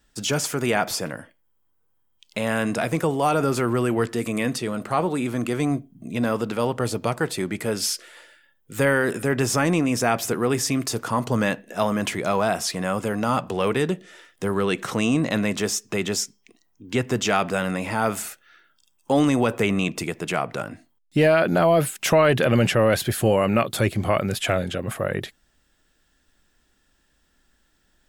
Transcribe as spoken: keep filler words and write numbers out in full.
just for the App Center. And I think a lot of those are really worth digging into, and probably even giving, you know, the developers a buck or two, because they're they're designing these apps that really seem to complement elementary O S. You know, they're not bloated, they're really clean, and they just they just get the job done, and they have only what they need to get the job done. Yeah, no, I've tried elementary O S before. I'm not taking part in this challenge, I'm afraid.